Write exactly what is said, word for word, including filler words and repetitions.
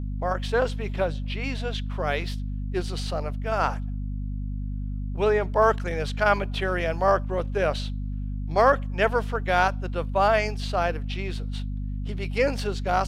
Mark says because Jesus Christ is the Son of God. William Barclay, in his commentary on Mark, wrote this: Mark never forgot the divine side of Jesus. He begins his gospel